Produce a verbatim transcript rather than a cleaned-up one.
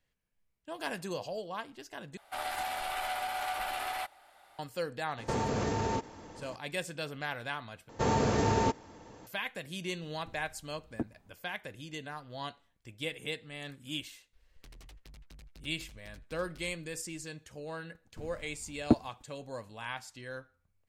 You don't got to do a whole lot. You just got to do on third down again. So I guess it doesn't matter that much. But the fact that he didn't want that smoke, then the fact that he did not want to get hit, man, yeesh. Yeesh, man. Third game this season, torn, tore A C L October of last year.